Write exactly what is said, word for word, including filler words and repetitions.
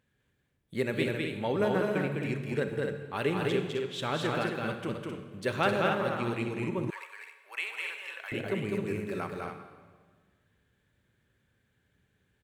எனவே மௌலானாக்களின் தீர்ப்புடன் அரிஞ்சப், ஷாஜகான் மற்றும் ஜஹானாரா ஆகியோரின் உருவங்களை ஒரே நேரத்தில் அழிக்க முயன்றிருக்கலாம்.